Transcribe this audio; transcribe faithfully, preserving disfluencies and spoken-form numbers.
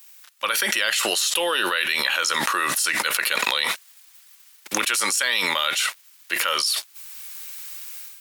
but I think the actual story writing has improved significantly, which isn't saying much, because